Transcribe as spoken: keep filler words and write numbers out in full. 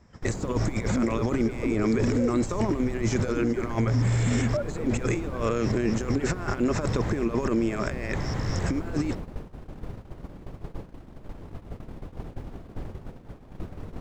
È solo qui che fanno lavori miei, non, non solo non mi hanno citato il mio nome. Per esempio io giorni fa hanno fatto qui un lavoro mio e maledetto